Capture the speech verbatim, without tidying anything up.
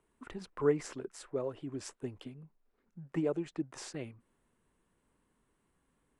his bracelets while he was thinking. The others did the same.